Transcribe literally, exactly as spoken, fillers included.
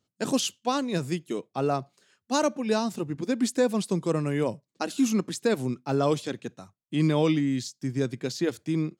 Έχω σπάνια δίκιο, αλλά πάρα πολλοί άνθρωποι που δεν πιστεύαν στον κορονοϊό αρχίζουν να πιστεύουν, αλλά όχι αρκετά. Είναι όλοι στη διαδικασία αυτή